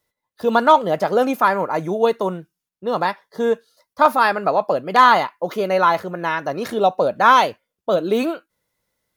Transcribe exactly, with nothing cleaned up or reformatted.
คือมันนอกเหนือจากเรื่องที่ไฟล์มันหมดอายุเว้ยตุนนึกออกไหมคือถ้าไฟล์มันแบบว่าเปิดไม่ได้อ่ะโอเคในไลน์คือมันนานแต่นี่คือเราเปิดได้เปิดลิงก์